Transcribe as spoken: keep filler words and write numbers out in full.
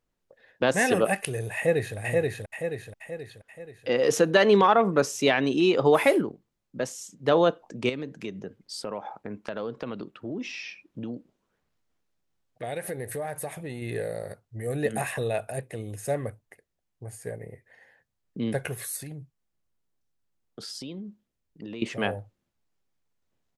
بس ماله بقى. الاكل الحرش الحرش الحرش الحرش الحرش آه، الحرش؟ صدقني ما اعرف، بس يعني ايه، هو حلو. بس دوت جامد جدا الصراحة، انت لو انت ما دقتهوش دوق. عارف ان في واحد صاحبي آه، بيقول لي مم. احلى اكل سمك، بس يعني مم. تاكله في الصين. الصين؟ ليه اشمعنى؟ اه